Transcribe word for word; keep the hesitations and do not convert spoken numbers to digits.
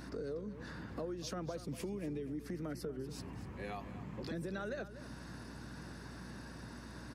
What the hell? I was just trying to buy some food and they refused my service. Yeah. And then I left.